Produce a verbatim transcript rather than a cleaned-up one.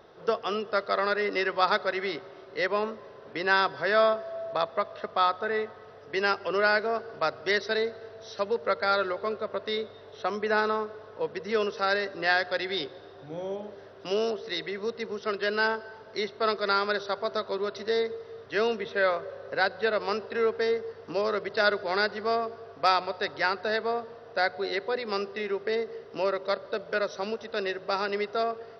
अंतकरण रे निर्वाह करिबी एवं बिना भय बा पक्षपात रे बिना अनुराग बा द्वेष रे सब प्रकार लोकंक प्रति संविधान और विधि अनुसार न्याय करिबी। मु श्री विभूति भूषण जेना ईश्वर नाम रे शपथ करुअछि जे जो विषय राज्यर मंत्री रूपे मोर विचार को अणाजिब बा मते ज्ञात हेब ताकू एपरी मंत्री रूपे मोर कर्तव्यर समुचित निर्वाह निमित्त